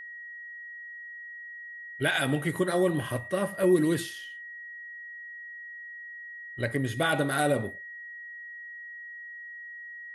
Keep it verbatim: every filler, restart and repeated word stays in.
لا، ممكن يكون اول محطة في اول وش، لكن مش بعد ما قلبوا.